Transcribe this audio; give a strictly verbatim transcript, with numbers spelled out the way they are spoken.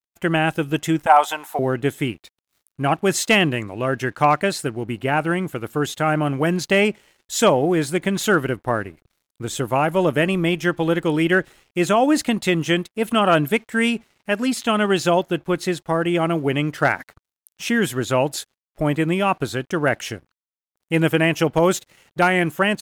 aftermath of the two thousand four defeat. Notwithstanding the larger caucus that will be gathering for the first time on Wednesday, so is the Conservative Party. The survival of any major political leader is always contingent, if not on victory, at least on a result that puts his party on a winning track. Scheer's results point in the opposite direction. In the Financial Post, Dianne Francis